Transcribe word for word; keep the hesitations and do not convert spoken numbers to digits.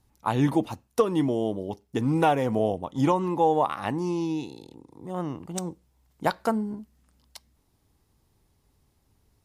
알고 봤더니 뭐, 뭐 옛날에 뭐 막 이런 거 아니면 그냥 약간